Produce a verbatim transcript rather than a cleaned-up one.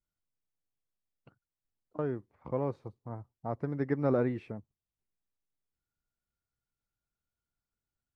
طيب خلاص، ه- هعتمد الجبنة القريش يعني.